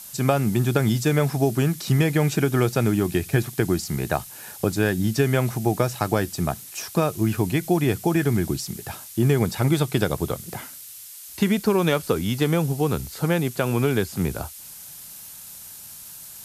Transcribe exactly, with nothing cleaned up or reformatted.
하지만 민주당 이재명 후보 부인 김혜경 씨를 둘러싼 의혹이 계속되고 있습니다. 어제 이재명 후보가 사과했지만 추가 의혹이 꼬리에 꼬리를 물고 있습니다. 이 내용은 장규석 기자가 보도합니다. 티비 토론에 앞서 이재명 후보는 서면 입장문을 냈습니다.